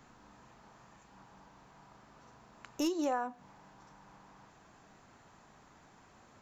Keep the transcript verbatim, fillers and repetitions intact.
и я